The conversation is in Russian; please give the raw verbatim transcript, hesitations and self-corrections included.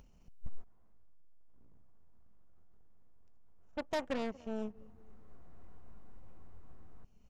Фотографии.